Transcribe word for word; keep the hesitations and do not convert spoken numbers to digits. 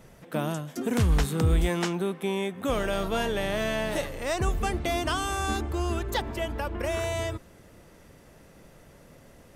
రోజు ఎందుకీ గొడవలే నువ్వంటే నాకు చచ్చేంత ప్రేమ